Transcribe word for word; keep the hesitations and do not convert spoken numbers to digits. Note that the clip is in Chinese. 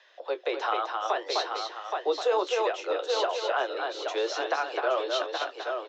会被他幻想。我最后举两个小的案例，我觉得是大家可以比较容易想象。